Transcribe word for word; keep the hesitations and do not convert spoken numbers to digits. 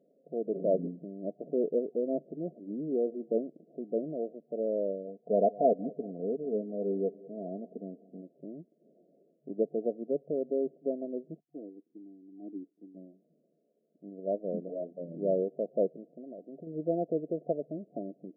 Foi educado, sim. É porque eu, eu nasci no Rio, eu fui bem, fui bem novo para Guarapari primeiro, eu morei assim um ano, criancinha assim, e depois a vida toda eu estudei na mesma escola, aqui no, no Maurício, no, em Vila Velha, e aí eu só saí para o ensino médio. Inclusive é uma coisa que eu estava pensando, assim,